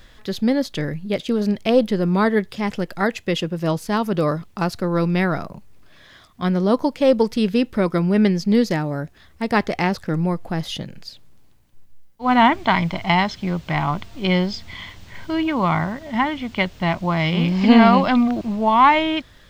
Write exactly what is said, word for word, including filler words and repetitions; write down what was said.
minister, yet she was an aide to the martyred Catholic Archbishop of El Salvador, Oscar Romero. On the local cable T V program Women's News Hour, I got to ask her more questions. What I'm dying to ask you about is who you are, how did you get that way, mm-hmm. you know, and why